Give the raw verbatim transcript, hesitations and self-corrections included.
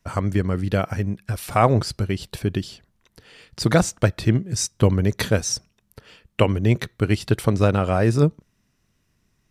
haben wir mal wieder einen Erfahrungsbericht für dich. Zu Gast bei Tim ist Dominik Kress. Dominik berichtet von seiner Reise